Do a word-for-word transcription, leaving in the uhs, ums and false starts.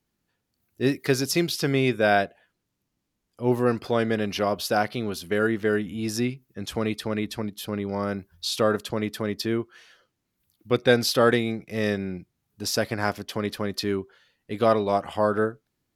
Because it, it seems to me that overemployment and job stacking was very, very easy in twenty twenty, twenty twenty-one, start of twenty twenty-two. But then starting in the second half of twenty twenty-two, it got a lot harder.